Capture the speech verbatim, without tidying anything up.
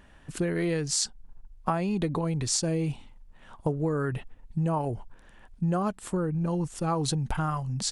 If there is, I ain't a-going to say a word. No, not for no thousand pounds.